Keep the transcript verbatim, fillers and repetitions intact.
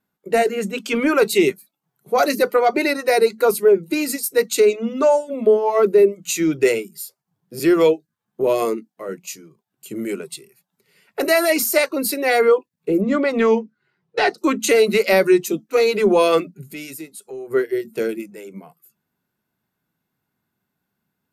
that is the cumulative. What is the probability that a customer visits the chain no more than two days? Zero, one, or two, cumulative. And then a second scenario, a new menu that could change the average to twenty-one visits over a thirty-day month.